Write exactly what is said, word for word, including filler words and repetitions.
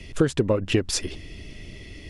First about Gypsy.